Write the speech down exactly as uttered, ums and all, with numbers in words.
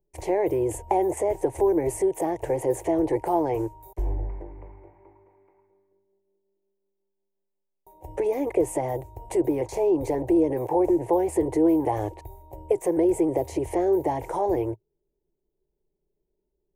charities, and said the former Suits actress has found her calling. Priyanka said, "To be a change and be an important voice in doing that. It's amazing that she found that calling.